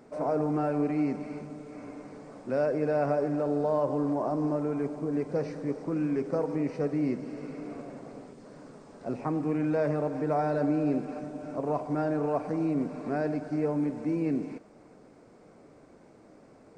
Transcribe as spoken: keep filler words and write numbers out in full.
يفعل ما يريد. لا إله إلا الله المؤمل لكشف كل كرب شديد. الحمد لله رب العالمين الرحمن الرحيم مالك يوم الدين.